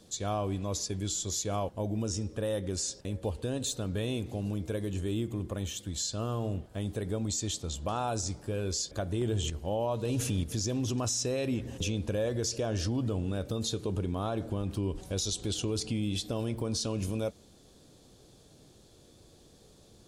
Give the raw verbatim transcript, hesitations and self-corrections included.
social e nosso serviço social algumas entregas importantes também, como entrega de veículo para a instituição, entregamos cestas básicas, cadeiras de roda, enfim, fizemos uma série de entregas que ajudam, né, tanto o setor primário quanto essas pessoas que estão em condição de vulnerabilidade.